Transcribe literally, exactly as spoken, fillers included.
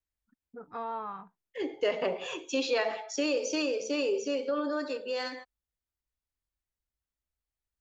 哦，对，就是所以所以所以所以多伦多这边。